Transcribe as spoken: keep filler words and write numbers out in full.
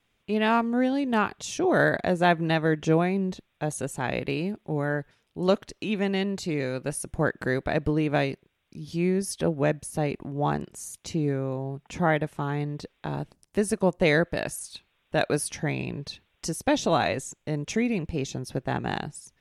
You know, I'm really not sure, as I've never joined a society or looked even into the support group. I believe I used a website once to try to find a physical therapist that was trained to specialize in treating patients with M S.